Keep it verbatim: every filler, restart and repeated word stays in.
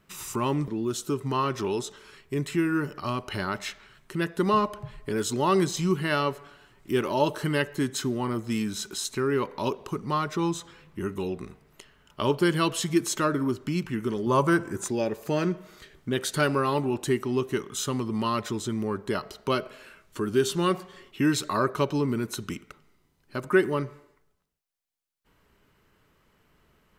from the list of modules into your uh, patch, connect them up, and as long as you have it all connected to one of these stereo output modules, you're golden. I hope that helps you get started with Beep. You're going to love it. It's a lot of fun. Next time around, we'll take a look at some of the modules in more depth. But for this month, here's our couple of minutes of Beep. Have a great one.